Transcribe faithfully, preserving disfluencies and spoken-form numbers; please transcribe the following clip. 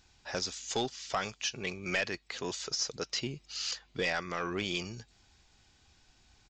has a full functioning medical facility where marine